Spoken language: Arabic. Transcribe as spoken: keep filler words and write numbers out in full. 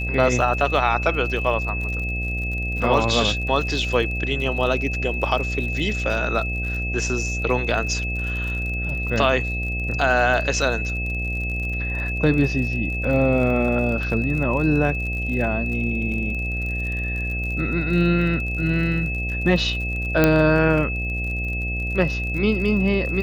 بس اعتقد هعتبر دي غلط عامة. ما قلتش ما قلتش فايبرينيوم ولا جيت جنب حرف الفي، فلا this is wrong answer. okay. طيب آه اسأل انت. طيب يا سيدي آه خلينا اقول لك يعني م -م -م ماشي آه ماشي مين مين هي مين